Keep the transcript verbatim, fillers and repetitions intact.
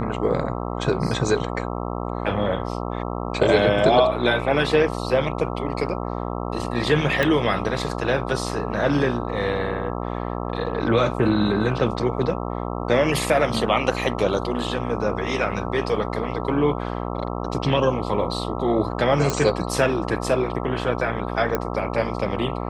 مش بقى مش مش هزلك. تمام. مش هزلك ما اه آه، تقلقش. لا فانا شايف زي ما انت بتقول كده، الجيم حلو ما عندناش اختلاف، بس نقلل آه، آه، الوقت اللي انت بتروحه ده. كمان مش فعلا مش هيبقى عندك حجة لا تقول الجيم ده بعيد عن البيت ولا الكلام ده كله، تتمرن وخلاص. وك- وكمان ممكن بالظبط. تتسل تتسلى انت كل شوية تعمل حاجة، تتع- تعمل تمارين.